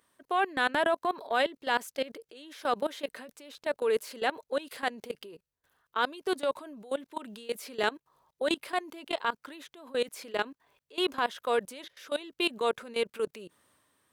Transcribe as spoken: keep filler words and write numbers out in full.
তারপর নানারকম অয়েল প্লাস্টেড এইসবও শেখার চেষ্টা করেছিলাম ওইখান থেকে। আমি তো যখন বোলপুর গিয়েছিলাম ওইখান থেকে আকৃষ্ট হয়েছিলাম এই ভাস্কর্যের শৈল্পিক গঠনের প্রতি।